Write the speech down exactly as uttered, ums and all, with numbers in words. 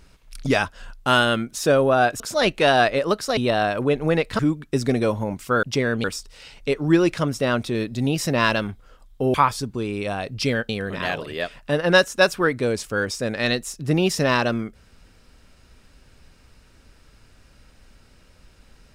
Yeah. Um, so uh, it looks like uh, it looks like uh, when when it comes, who is going to go home first, Jeremy first, it really comes down to Denise and Adam, or possibly uh, Jeremy or, or Natalie. Natalie yep. And and that's that's where it goes first. And and it's Denise and Adam.